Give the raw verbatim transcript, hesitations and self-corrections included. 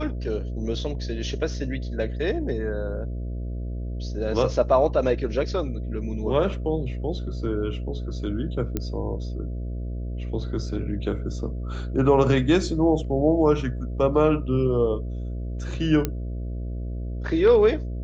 Il me semble que c'est, je sais pas si c'est lui qui l'a créé, mais euh, ouais. ça s'apparente à Michael Jackson, le moonwalk. Ouais, je pense, je pense que c'est, je pense que c'est lui qui a fait ça. Je pense que c'est lui qui a fait ça. Et dans le reggae, sinon en ce moment, moi, j'écoute pas mal de euh, Trio. Trio, oui.